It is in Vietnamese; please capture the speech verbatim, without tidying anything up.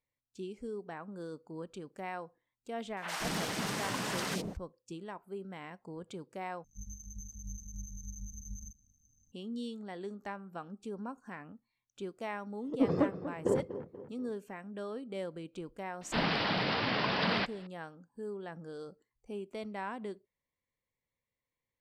Chỉ hưu bảo ngự của Triệu Cao cho rằng có thể Thanh Đăng sử dụng thuật chỉ lọc vi mã của Triệu Cao. Hiển nhiên là lương tâm vẫn chưa mất hẳn. Triệu Cao muốn gia tăng bài xích, những người phản đối đều bị Triệu Cao sát hại. Thừa nhận hưu là ngựa thì tên đó được